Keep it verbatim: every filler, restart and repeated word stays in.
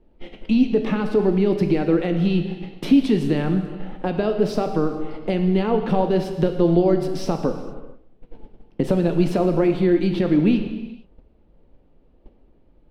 eat the Passover meal together, and he teaches them about the supper, and now call this the, the Lord's Supper. It's something that we celebrate here each and every week.